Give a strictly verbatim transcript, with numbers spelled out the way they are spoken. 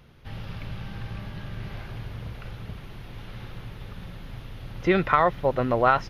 It's even powerful than the last